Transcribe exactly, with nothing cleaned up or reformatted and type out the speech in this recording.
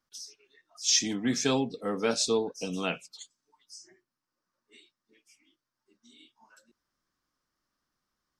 She refilled her vessel and left.